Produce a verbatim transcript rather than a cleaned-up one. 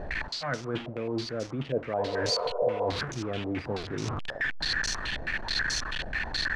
start with those uh, beta drivers of E M recently.